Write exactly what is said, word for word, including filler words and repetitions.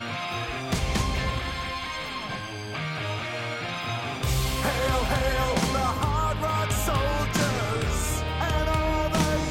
Hail, hail, the hard rock soldiers and all the